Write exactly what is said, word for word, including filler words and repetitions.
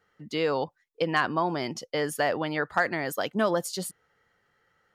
do in that moment is that when your partner is like, no, let's just